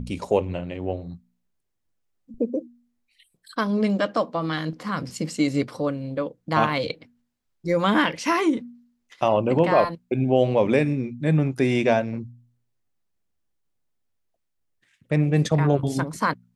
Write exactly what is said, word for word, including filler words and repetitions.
กี่คนนะในวงครั้งหนึ่งก็ตกประมาณสามสิบสี่สิบคนโดได้ ฮะเยอะมากใช่เอานึเป็กนว่าแบบการเป็นวงแบบเล่นเล่นดนตรีกันเป็นเป็นชมการรมสังสรรค์